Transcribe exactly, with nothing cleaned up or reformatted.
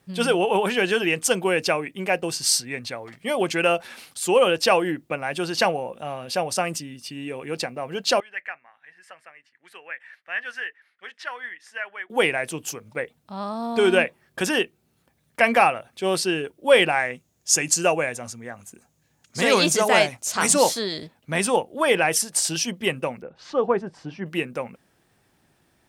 就是我我会觉得，就是连正规的教育应该都是实验教育，因为我觉得所有的教育本来就是像我呃，像我上一集其实有有讲到，我觉得教育在干嘛，还是上上一集无所谓，反正就是我觉得教育是在为未来做准备，哦，对不对？可是尴尬了，就是未来谁知道未来长什么样子？没有人知道未来，没错，没错，未来是持续变动的，社会是持续变动的。